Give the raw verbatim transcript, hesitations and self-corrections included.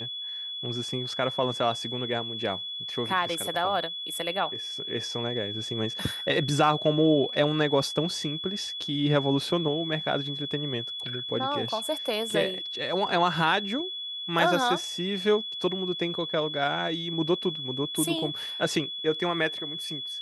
Uns assim, os caras falando, sei lá, Segunda Guerra Mundial. Deixa eu ouvir o que Cara, os isso caras é tá da falando. hora. Isso é legal. Esses, esses são legais, assim, mas é bizarro como é um negócio tão simples que revolucionou o mercado de entretenimento, como o Não, com podcast. Que certeza. é, E, é uma, é uma rádio mais aham, acessível, que todo mundo tem em qualquer lugar, e mudou tudo, mudou tudo sim. como. Assim, eu tenho uma métrica muito simples.